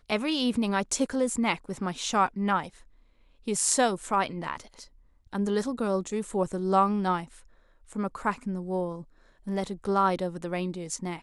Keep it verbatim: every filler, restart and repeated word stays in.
Every evening I tickle his neck with my sharp knife. He is so frightened at it." And the little girl drew forth a long knife from a crack in the wall and let it glide over the reindeer's neck.